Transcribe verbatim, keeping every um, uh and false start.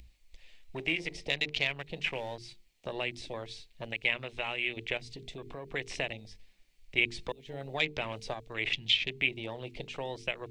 With these extended camera controls, the light source, and the gamma value adjusted to appropriate settings, the exposure and white balance operations should be the only controls that require